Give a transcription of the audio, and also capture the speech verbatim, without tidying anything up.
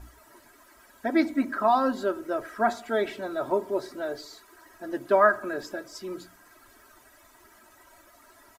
Maybe it's because of the frustration and the hopelessness and the darkness that seems